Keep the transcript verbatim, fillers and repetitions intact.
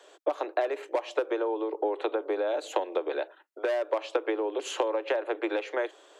Baxın, əlif başda belə olur, ortada belə, sonda belə. Və başda belə olur, sonraki hərfə birləşmək